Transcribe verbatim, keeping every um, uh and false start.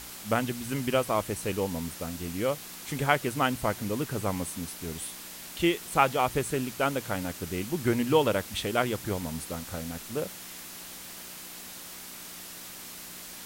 bence bizim biraz A F S'li olmamızdan geliyor. Çünkü herkesin aynı farkındalığı kazanmasını istiyoruz. Ki sadece A F S'lilikten de kaynaklı değil. Bu gönüllü olarak bir şeyler yapıyor olmamızdan kaynaklı.